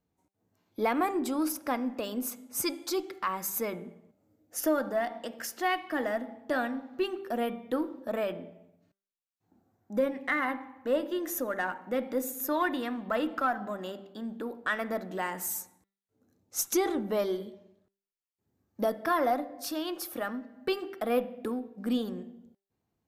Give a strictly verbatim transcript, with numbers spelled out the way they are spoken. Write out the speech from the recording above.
Lemon juice contains citric acid. So the extract color turn pink red to red. Then add baking soda, that is sodium bicarbonate, into another glass. Stir well. The color change from pink red to green.